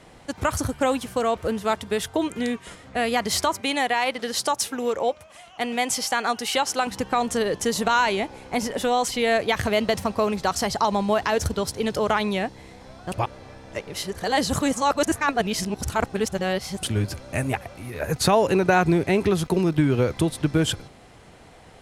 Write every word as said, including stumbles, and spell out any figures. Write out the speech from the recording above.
Het prachtige kroontje voorop, een zwarte bus, komt nu uh, ja, de stad binnenrijden, de stadsvloer op. En mensen staan enthousiast langs de kanten te zwaaien. En zoals je ja, gewend bent van Koningsdag, zijn ze allemaal mooi uitgedost in het oranje. Dat... Wow. Dat is een goede talk, maar het gaat maar niet. Het moet hard belusten. Absoluut. En ja, het zal inderdaad nu enkele seconden duren tot de bus